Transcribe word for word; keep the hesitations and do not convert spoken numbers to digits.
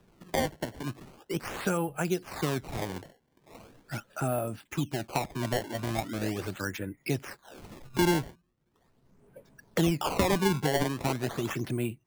It's so, I get so tired of people talking about whether or not Mary was a virgin. It's, it is an incredibly boring conversation to me.